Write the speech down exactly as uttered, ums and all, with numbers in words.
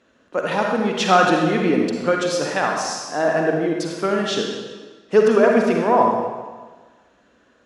But how can you charge a Nubian to purchase a house and a mute to furnish it? He'll do everything wrong.